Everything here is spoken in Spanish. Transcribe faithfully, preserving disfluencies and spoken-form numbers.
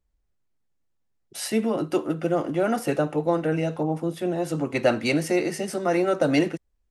Sí, po, tú- pero yo no sé tampoco en realidad cómo funciona eso, porque también ese, ese submarino también es